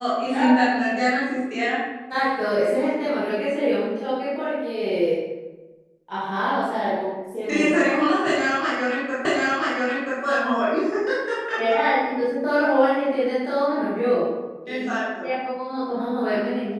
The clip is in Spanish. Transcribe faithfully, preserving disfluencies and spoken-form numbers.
y si internet ya no existiera. Exacto, ese es el tema. Creo que sería un choque porque, ajá, o sea, como si Sí, seríamos una señora mayor en cuerpo de joven. real, entonces todos los jóvenes entienden todo menos yo. Y no Exacto. sabría cómo, cómo moverme en